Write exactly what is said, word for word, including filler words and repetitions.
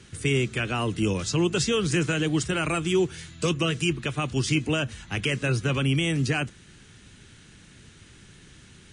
fer cagar el tió. Salutacions des de Llagostera Ràdio, tot l'equip que fa possible aquest esdeveniment ja